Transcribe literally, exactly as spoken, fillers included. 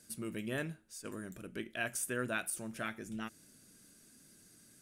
It's moving in, so we're going to put a big X there. That storm track is not